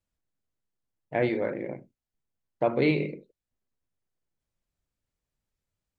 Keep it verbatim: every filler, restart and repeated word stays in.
ايوه ايوه. طب ايه؟